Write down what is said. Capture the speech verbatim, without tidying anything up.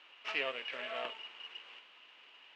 See how they turned out.